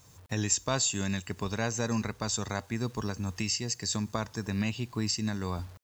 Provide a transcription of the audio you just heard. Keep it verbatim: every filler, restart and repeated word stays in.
el espacio en el que podrás dar un repaso rápido por las noticias que son parte de México y Sinaloa.